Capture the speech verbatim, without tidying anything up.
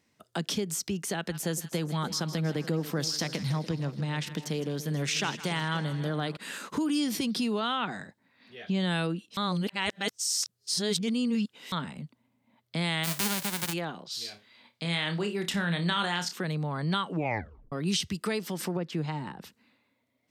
a kid speaks up and says that they want something, or they go for a second helping of mashed potatoes and they're shot down and they're like, who do you think you are? Yeah. You know, um, fine, and everybody else, yeah. and wait your turn and not ask for any more and not war, or you should be grateful for what you have.